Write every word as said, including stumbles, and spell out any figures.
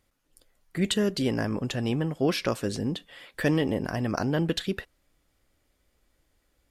Güter, die in einem Unternehmen Rohstoffe sind, können in einem anderen Betrieb